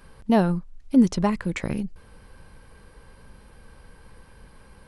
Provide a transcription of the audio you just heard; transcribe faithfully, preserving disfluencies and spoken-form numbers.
No, in the tobacco trade.